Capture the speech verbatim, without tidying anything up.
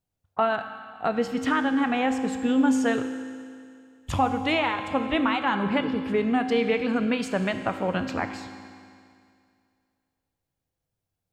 Og, og hvis vi tager den her med, at jeg skal skyde mig selv, tror du, det er, tror du, det er mig, der er en uheldig kvinde, og det er i virkeligheden mest af mænd, der får den slags?